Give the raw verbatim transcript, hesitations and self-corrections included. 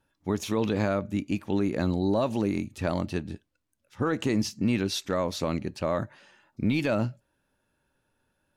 We're thrilled to have the equally and lovely, talented Hurricanes Nita Strauss on guitar. Nita,